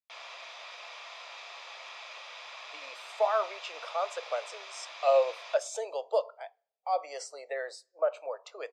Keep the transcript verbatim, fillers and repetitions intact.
the far-reaching consequences of a single book. Obviously, there's much more to it